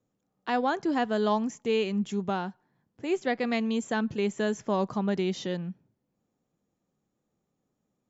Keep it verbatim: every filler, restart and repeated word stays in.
I want to have a long stay in Juba. Please recommend me some places for accommodation.